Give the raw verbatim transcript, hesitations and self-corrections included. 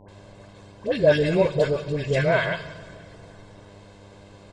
ليس من مرتبط بالجماعة.